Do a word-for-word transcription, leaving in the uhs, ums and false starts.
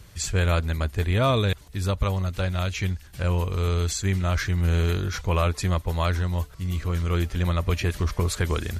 sve radne materijale i zapravo na taj način evo svim našim školarcima pomažemo i njihovim roditeljima na početku školske godine.